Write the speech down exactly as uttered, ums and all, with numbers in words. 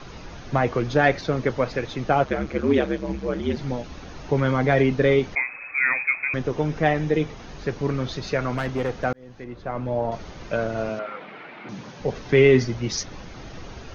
Michael Jackson, che può essere citato, e anche lui aveva un dualismo come magari Drake con Kendrick, seppur non si siano mai direttamente, diciamo, eh, offesi, dis-